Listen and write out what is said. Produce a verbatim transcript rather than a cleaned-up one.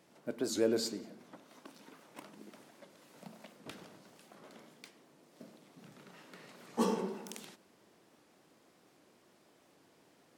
That was zealously.